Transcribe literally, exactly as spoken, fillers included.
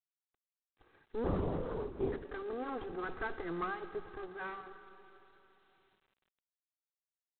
Ну, Ирка, мне уже двадцатое мая, ты сказала.